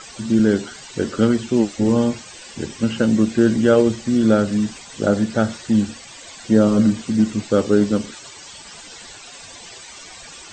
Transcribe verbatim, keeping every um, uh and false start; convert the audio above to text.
qui dit les, les grands restaurants, les grandes chaînes d'hôtels. Il y a aussi la vie, la vie passive qui est en dessous de tout ça, par exemple.